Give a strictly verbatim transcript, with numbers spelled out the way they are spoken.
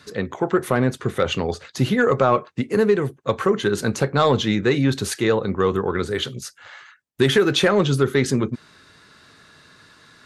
and corporate finance professionals to hear about the innovative approaches and technology they use to scale and grow their organizations. They share the challenges they're facing with